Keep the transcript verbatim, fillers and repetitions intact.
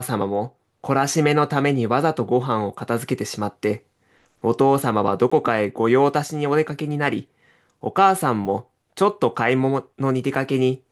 様も懲らしめのためにわざとご飯を片付けてしまって、お父様はどこかへ御用達にお出かけになり、お母さんもちょっと買い物に出かけに